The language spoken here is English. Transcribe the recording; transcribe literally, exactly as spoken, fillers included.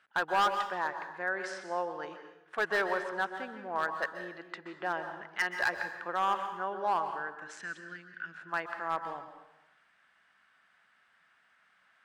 I walked back very slowly, for there was nothing more that needed to be done, and I could put off no longer the settling of my problem.